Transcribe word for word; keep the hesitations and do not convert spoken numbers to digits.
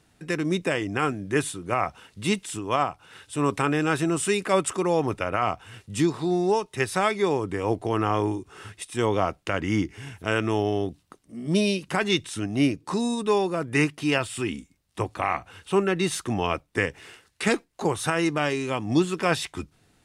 てるみたいなんですが、実はその種なしのスイカを作ろう思ったら受粉を手作業で行う必要があったり、あの実果実に空洞ができやすいとか、そんなリスクもあって結構栽培が難しくって